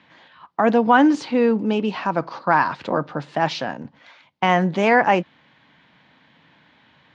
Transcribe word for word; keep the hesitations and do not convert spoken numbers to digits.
are the ones who maybe have a craft or a profession, and their